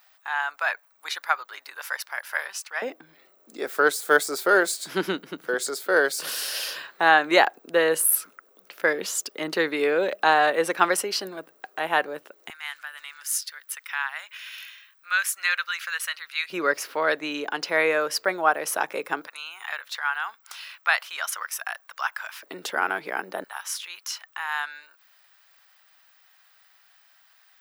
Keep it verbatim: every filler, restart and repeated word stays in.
Um, but we should probably do the first part first, right? Yeah, first, first is first. First is first. Um, yeah, this first interview uh, is a conversation with I had with a man by the name of Stuart Sakai. Most notably for this interview, he works for the Ontario Springwater Sake Company out of Toronto, but he also works at the Black Hoof in Toronto here on Dundas Street. Um,